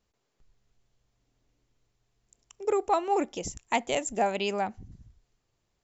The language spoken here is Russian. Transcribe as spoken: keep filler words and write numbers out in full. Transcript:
группа муркис отец гаврила